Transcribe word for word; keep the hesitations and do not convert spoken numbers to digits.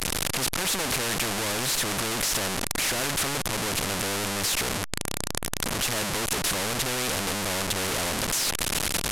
His personal character was, to a great extent, shrouded from the public in a veil of mystery, which had both its voluntary and involuntary elements.